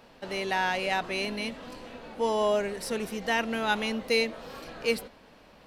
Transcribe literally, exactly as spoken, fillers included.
De la E A P N por solicitar nuevamente este